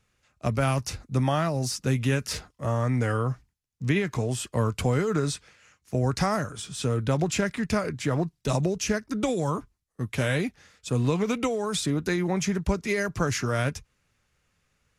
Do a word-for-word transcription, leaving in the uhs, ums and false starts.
about the miles they get on their vehicles or Toyotas for tires. So double check your tire, double, double check the door. Okay. So look at the door, see what they want you to put the air pressure at.